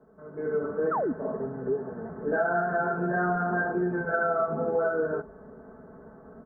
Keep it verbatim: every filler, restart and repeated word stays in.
لا إله إلا هو